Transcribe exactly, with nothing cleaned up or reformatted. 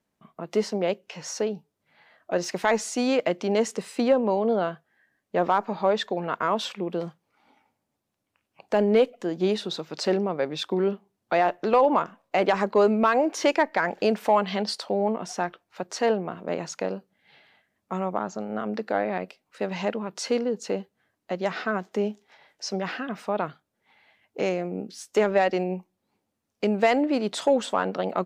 og det, som jeg ikke kan se. Og det skal faktisk sige, at de næste fire måneder, jeg var på højskolen og afsluttede, der nægtede Jesus at fortælle mig, hvad vi skulle. Og jeg lover mig, at jeg har gået mange tiggergang ind foran hans trone og sagt, fortæl mig, hvad jeg skal. Og han var bare sådan, nej, det gør jeg ikke. For jeg vil have, at du har tillid til, at jeg har det, som jeg har for dig. Det har været en, en vanvittig trosvandring at